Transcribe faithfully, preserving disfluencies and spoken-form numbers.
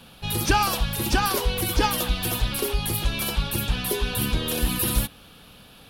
Jump, jump, jump.